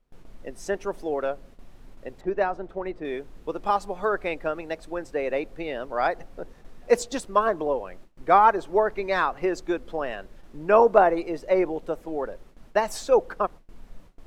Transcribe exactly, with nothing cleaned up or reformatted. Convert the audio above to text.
in Central Florida in two thousand twenty-two with a possible hurricane coming next Wednesday at eight p.m., right? It's just mind-blowing. God is working out His good plan. Nobody is able to thwart it. That's so comforting.